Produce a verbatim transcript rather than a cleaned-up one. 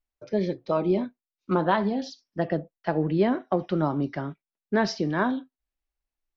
trajectòria medalles de categoria autonòmica, nacional